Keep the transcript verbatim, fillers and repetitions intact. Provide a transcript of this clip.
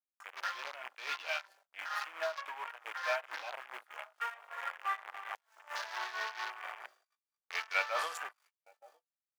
se rindieron ante ella y China tuvo que aceptar la rendición. El tratado se